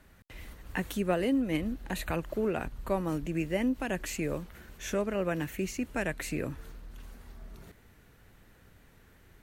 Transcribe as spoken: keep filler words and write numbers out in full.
Equivalentment, es calcula com el dividend per acció sobre el benefici per acció.